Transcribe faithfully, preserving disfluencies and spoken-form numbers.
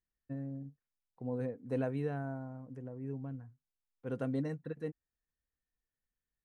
eh, como de, de la vida, de la vida humana. Pero también es entretenido.